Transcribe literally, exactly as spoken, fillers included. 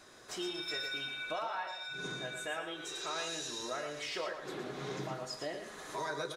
fifteen fifty, but that sound means time is running short. Final spin. All right, let's